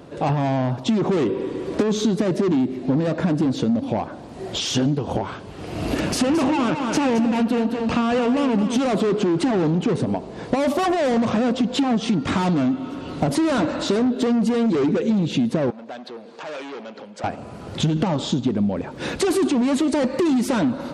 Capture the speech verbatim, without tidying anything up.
啊聚会，都是在这里我们要看见神的话，神的话。神的话在我们当中，他要让我们知道说主叫我们做什么，然后包括我们还要去教训他们啊，这样神中间有一个应许在我们当中，他要与我们同在，直到世界的末了。这是主耶稣在地上